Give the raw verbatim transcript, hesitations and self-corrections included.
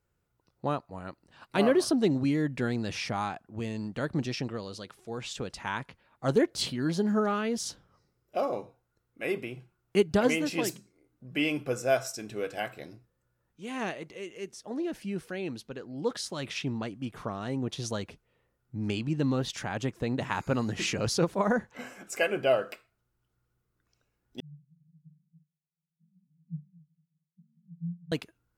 Womp womp. I oh. noticed something weird during the shot when Dark Magician Girl is like forced to attack. Are there tears in her eyes? Oh, maybe. It does I mean, this she's like being possessed into attacking. Yeah, it, it, it's only a few frames, but it looks like she might be crying, which is like maybe the most tragic thing to happen on the show so far. It's kind of dark. Like,